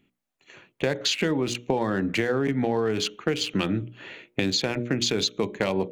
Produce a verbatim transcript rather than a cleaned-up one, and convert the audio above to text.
Dexter was born Jerry Morris Chrisman in San Francisco, California.